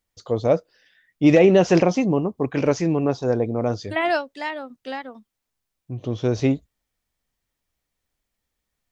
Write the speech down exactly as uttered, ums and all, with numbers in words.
cosas, y de ahí nace el racismo, ¿no? Porque el racismo nace de la ignorancia. Claro, claro, claro. Entonces, sí,